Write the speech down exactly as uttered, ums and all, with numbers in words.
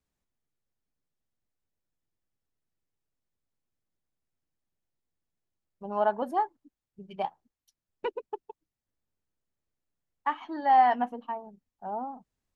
من ورا جوزها. دي ده احلى ما في الحياه. اه.